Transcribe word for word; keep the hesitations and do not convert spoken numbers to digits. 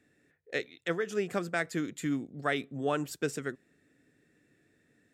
Originally, he comes back to to write one specific